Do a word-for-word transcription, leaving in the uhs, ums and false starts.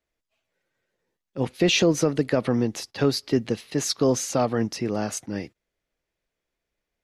Officials of the government toasted the fiscal sovereignty last night.